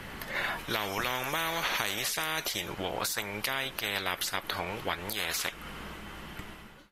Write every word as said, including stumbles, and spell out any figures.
流浪貓喺沙田和盛街嘅垃圾桶搵野食